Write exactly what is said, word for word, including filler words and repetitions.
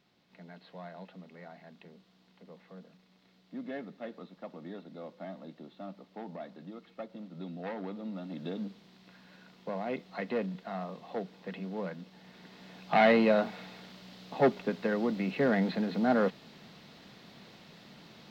And that's why, ultimately, I had to, to go further. You gave the papers a couple of years ago, apparently, to Senator Fulbright. Did you expect him to do more with them than he did? Well, I, I did uh, hope that he would. I uh, hoped that there would be hearings, and as a matter of